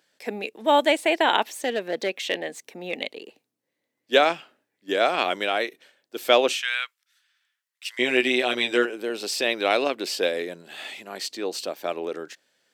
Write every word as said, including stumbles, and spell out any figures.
commu- well, they say the opposite of addiction is community. Yeah, yeah. I mean, I the fellowship, community. I mean, there there's a saying that I love to say, and you know, I steal stuff out of literature.